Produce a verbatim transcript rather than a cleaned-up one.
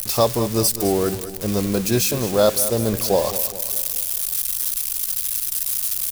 top of this board, and the magician wraps them in cloth.